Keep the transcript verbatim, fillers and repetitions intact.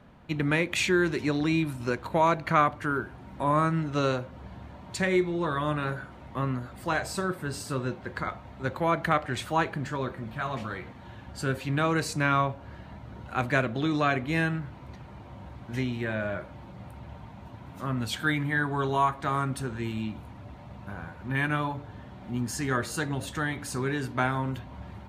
You need to make sure that you leave the quadcopter on the table or on a on the flat surface so that the the quadcopter's flight controller can calibrate. So if you notice now, I've got a blue light again. The uh, on the screen here, we're locked on to the uh, Nano, and you can see our signal strength, so it is bound.